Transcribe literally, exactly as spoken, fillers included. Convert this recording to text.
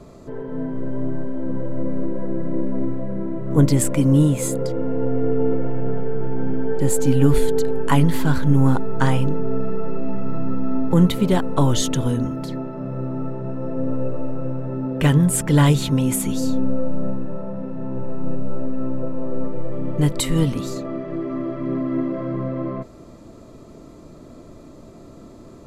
und es genießt, dass die Luft einfach nur ein- und wieder ausströmt, ganz gleichmäßig, natürlich.